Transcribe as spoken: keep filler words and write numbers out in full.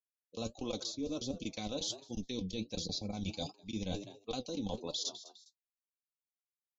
La col·lecció d'arts aplicades conté objectes de ceràmica, vidre, plata i mobles.